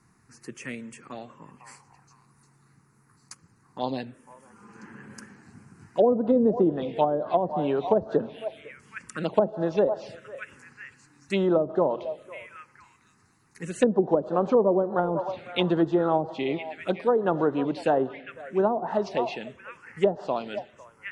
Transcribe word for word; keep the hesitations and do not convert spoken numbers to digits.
to change our hearts. Amen. I want to begin this evening by asking you a question. And the question is this: do you love God? It's a simple question. I'm sure if I went round individually and asked you, a great number of you would say, without hesitation, yes, Simon,